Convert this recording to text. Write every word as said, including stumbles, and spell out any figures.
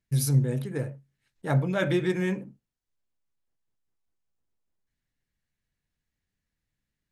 Bilirsin belki de. Ya bunlar birbirinin